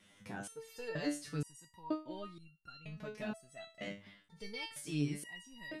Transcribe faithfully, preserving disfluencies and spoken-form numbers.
podcast. The first was to support all you budding podcasters out there. The next is, as you heard,